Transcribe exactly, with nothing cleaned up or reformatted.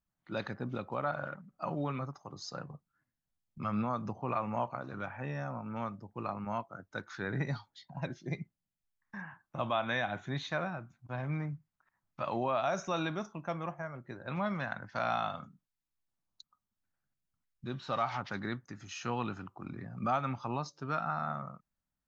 تلاقي كاتب لك ورقة أول ما تدخل السايبر: ممنوع الدخول على المواقع الإباحية، ممنوع الدخول على المواقع التكفيرية مش عارف إيه. طبعا إيه، عارفين الشباب، فاهمني؟ فهو أصلا اللي بيدخل كان بيروح يعمل كده. المهم يعني، ف دي بصراحة تجربتي في الشغل في الكلية. بعد ما خلصت بقى